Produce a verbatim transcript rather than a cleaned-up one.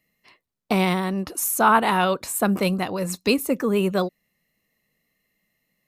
and sought out something that was basically the